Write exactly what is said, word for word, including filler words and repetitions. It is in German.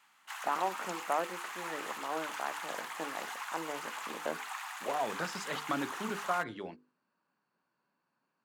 Daraufhin deutete sie ihr Maul weiter Richtung Anlegetiere. Wow, das ist echt mal eine coole Frage, Jon.